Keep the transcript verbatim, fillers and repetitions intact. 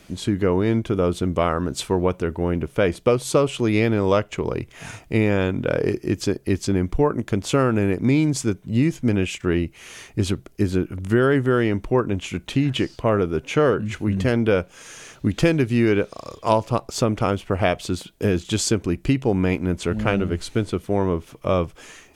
who go into those environments for what they're going to face, both socially and intellectually. And uh, it, it's a, it's an important concern, and it means that youth ministry is a is a very, very important and strategic yes. part of the church. Mm-hmm. We tend to we tend to view it all t- sometimes perhaps as as just simply people maintenance or mm. kind of expensive form of of